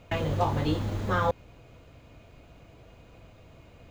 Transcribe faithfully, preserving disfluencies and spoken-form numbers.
หนึ่งบอกมาดิเมา